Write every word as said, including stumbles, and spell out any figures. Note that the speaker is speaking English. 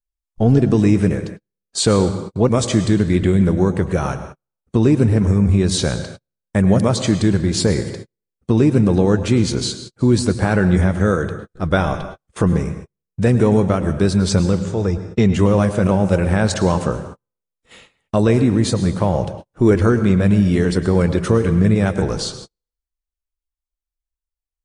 Only to believe in it. So, what must you do to be doing the work of God? Believe in Him whom He has sent. And what must you do to be saved? Believe in the Lord Jesus, who is the pattern you have heard about from me. Then go about your business and live fully, enjoy life and all that it has to offer. A lady recently called, who had heard me many years ago in Detroit and Minneapolis.